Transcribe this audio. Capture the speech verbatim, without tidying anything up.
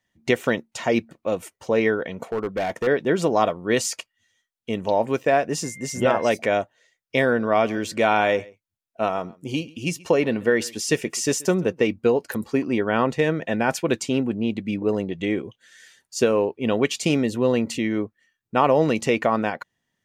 different type of player and quarterback. There, there's a lot of risk involved with that. This is this is yes. not like a Aaron Rodgers guy. Um, he he's played in a very specific system that they built completely around him, and that's what a team would need to be willing to do. So, you know, which team is willing to not only take on that